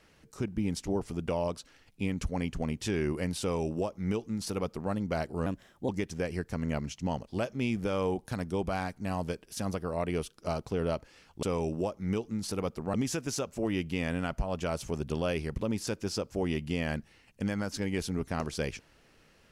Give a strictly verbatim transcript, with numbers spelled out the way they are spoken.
could be in store for the Dogs in twenty twenty-two. And so what Milton said about the running back room, we'll get to that here coming up in just a moment. Let me, though, kind of go back now that it sounds like our audio's uh, cleared up. So what Milton said about the run. Let me set this up for you again, and I apologize for the delay here, but let me set this up for you again, and then that's going to get us into a conversation.